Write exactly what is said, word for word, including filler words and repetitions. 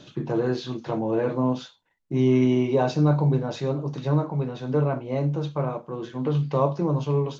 hospitales ultramodernos y hacen una combinación, utilizan una combinación de herramientas para producir un resultado óptimo, no solo los